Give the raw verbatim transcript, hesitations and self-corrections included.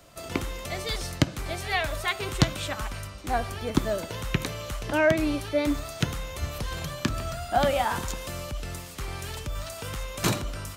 This is this is our second trick shot. No, just those. Alright, Ethan. Oh yeah.